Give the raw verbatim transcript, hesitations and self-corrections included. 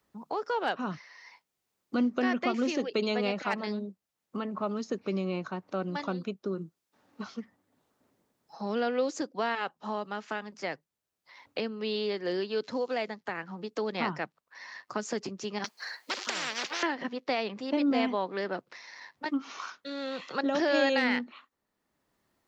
อ๋อ โอ๊ย ก็แบบ ค่ะ มัน มัน ควก็ได้าฟมรูี้สึกเป็นยลอีกับรรยากงไงคาะ? มัน ศหนึ่ง มัน ความรู้สึกเป็นยังไงคะ? ตอนมัน คอนพี่ตูน โอ้โฮ เรารู้สึกว่าพอมาฟังจาก เอ็ม วี หรือยูทูบอะไรต่าง ๆ ของพี่ตูนเนีค่ย่ะ กับคอนเสิร์ตจริง ๆ อะ มากค่ะพี่แต่ อย่างที่พี่ใช่ไแหตม? บอกเลยแบบ มัน อืม มันเพลิแล้วเพลง นอะ